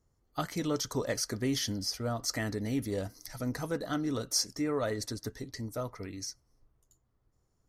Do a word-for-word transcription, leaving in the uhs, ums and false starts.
Archaeological excavations throughout Scandinavia have uncovered amulets theorized as depicting Valkyries.